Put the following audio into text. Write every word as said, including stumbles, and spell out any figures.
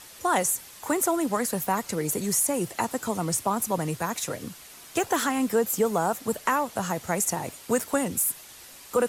Plus, Quince only works with factories that use safe, ethical, and responsible manufacturing. Get the high-end goods you'll love without the high price tag with Quince. Go to